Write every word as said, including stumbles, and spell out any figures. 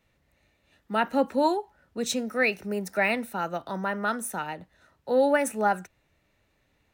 My papu, which in Greek means grandfather on my mum's side, always loved